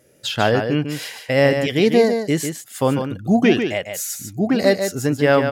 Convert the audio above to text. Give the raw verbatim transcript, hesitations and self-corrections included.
schalten. Äh, die Rede ist von Google Ads. Google Ads sind ja